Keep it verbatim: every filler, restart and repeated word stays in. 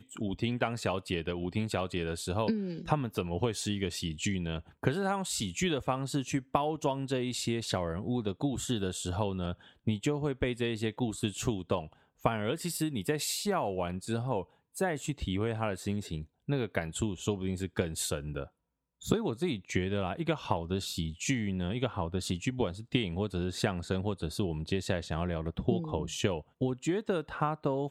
舞厅当小姐的舞厅小姐的时候，嗯，他们怎么会是一个喜剧呢？可是他用喜剧的方式去包装这一些小人物的故事的时候呢，你就会被这一些故事触动，反而其实你在笑完之后再去体会他的心情，那个感触说不定是更深的。所以我自己觉得啦，一个好的喜剧呢，一个好的喜剧，不管是电影或者是相声，或者是我们接下来想要聊的脱口秀，嗯，我觉得它都